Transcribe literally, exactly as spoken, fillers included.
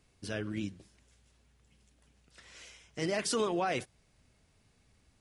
as I read. An excellent wife